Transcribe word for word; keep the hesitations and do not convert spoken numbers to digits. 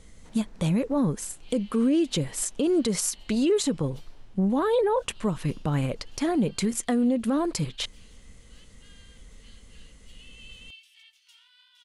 Yet there it was. Egregious, indisputable. Why not profit by it? Turn it to its own advantage.